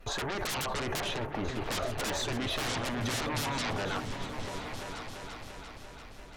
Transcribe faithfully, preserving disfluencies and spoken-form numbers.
seguita un'autorità scientifica presso il liceo religioso di Modena.